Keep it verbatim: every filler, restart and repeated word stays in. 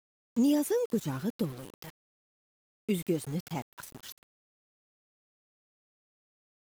Niyazın qucağı doluydu. Üz-gözünü tər basmışdı.